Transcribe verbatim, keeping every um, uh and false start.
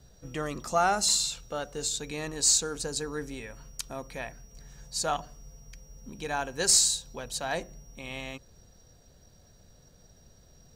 during class, but this again is serves as a review. Okay, so let me get out of this website and